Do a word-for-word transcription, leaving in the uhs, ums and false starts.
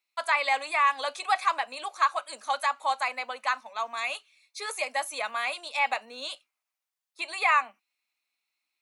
พอใจแล้วหรือยังแล้วคิดว่าทำแบบนี้ลูกค้าคนอื่นเขาจะพอใจในบริการของเราไหมชื่อเสียงจะเสียไหมมีแอร์แบบนี้คิดหรือยัง